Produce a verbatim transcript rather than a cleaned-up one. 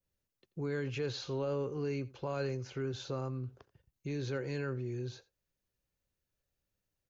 we're just slowly plodding through some user interviews.